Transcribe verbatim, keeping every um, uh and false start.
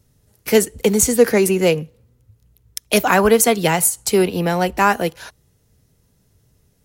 Because, and this is the crazy thing, if I would have said yes to an email like that, like,